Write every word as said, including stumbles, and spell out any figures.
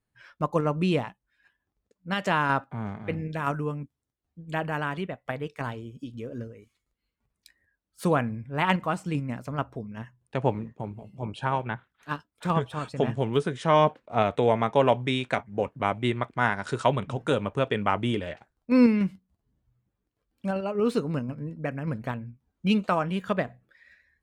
มาร์โก โรบี้อ่ะน่าจะเป็นดาวดวงดาราที่แบบไปได้ไกลอีกเยอะเลยส่วนไลออน กอสลิงเนี่ยสำหรับผมนะแต่ผมผมผมชอบนะอ่ะชอบชอบใช่ไหมผมผมรู้สึกชอบเอ่อตัวมาร์โก โรบี้กับบทบาร์บี้มากๆอ่ะคือเขาเหมือนเขาเกิดมาเพื่อเป็นบาร์บี้เลยอ่ะอืมงั้นเรารู้สึกเหมือนแบบนั้นเหมือนกันยิ่งตอนที่เขาแบบ